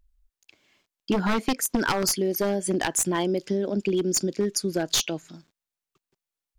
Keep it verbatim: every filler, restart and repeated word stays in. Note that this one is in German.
Die häufigsten Auslöser sind Arzneimittel und Lebensmittelzusatzstoffe.